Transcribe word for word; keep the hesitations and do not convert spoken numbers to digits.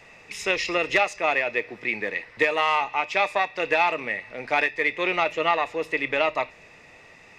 să-și lărgească area de cuprindere. De la acea faptă de arme în care teritoriul național a fost eliberat